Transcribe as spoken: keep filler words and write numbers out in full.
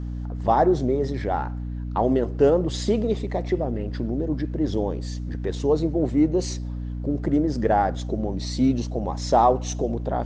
há vários meses já, aumentando significativamente o número de prisões de pessoas envolvidas com crimes graves, como homicídios, como assaltos, como tráfico